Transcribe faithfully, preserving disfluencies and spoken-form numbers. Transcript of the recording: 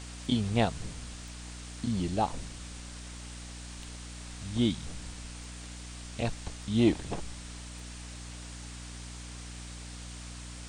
ingen, ila, J, ett hjul.